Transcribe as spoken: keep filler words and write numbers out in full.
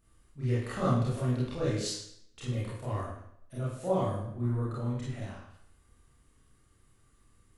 We had come to find a place to make a farm, and a farm we were going to have.